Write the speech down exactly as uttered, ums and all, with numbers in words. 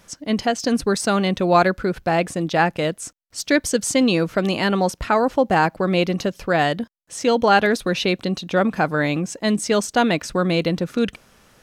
Intestines were sewn into waterproof bags and jackets. Strips of sinew from the animal's powerful back were made into thread. Seal bladders were shaped into drum coverings, and seal stomachs were made into food.